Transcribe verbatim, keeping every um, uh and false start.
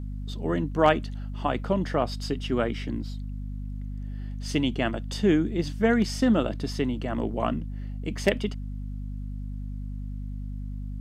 or in bright, high contrast situations. Cine Gamma two is very similar to Cine Gamma one, except it